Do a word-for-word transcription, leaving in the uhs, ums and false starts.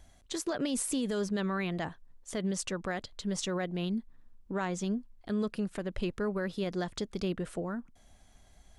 "Just let me see those memoranda," said Mister Brett to Mister Redmain, rising and looking for the paper where he had left it the day before.